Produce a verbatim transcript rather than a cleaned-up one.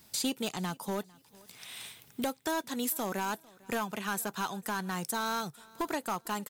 ชีพในอนาคตดรธนิษฐ์โสรัตน์รองประธานสภาองค์การนายจ้างผู้ประกอบการ